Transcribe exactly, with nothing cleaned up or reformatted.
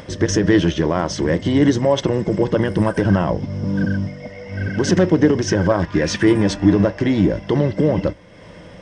As percevejas de laço é que eles mostram um comportamento maternal. Você vai poder observar que as fêmeas cuidam da cria, tomam conta,